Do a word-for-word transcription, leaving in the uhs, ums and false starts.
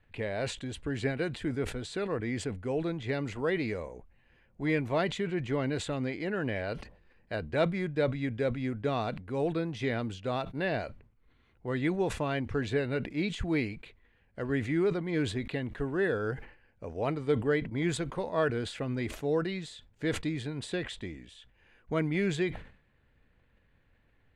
Cast is presented through the facilities of Golden Gems Radio. We invite you to join us on the internet at w w w dot golden gems dot net, where you will find presented each week a review of the music and career of one of the great musical artists from the forties, fifties, and sixties, when music